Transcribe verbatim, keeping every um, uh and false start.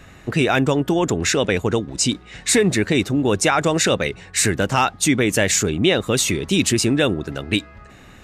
可以安装多种设备或者武器，甚至可以通过加装设备使得它具备在水面和雪地执行任务的能力。